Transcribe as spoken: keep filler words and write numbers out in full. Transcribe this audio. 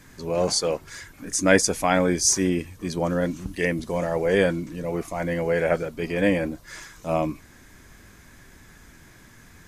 as well. So it's nice to finally see these one-run games going our way, and you know we're finding a way to have that big inning. And um,